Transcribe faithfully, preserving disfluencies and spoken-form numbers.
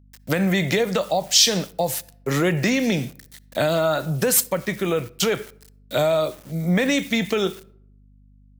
when we gave the option of redeeming uh, this particular trip, uh, many people